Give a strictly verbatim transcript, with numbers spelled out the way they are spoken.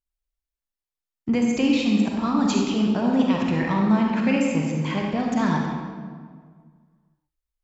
The station's apology came only after online criticism had built up.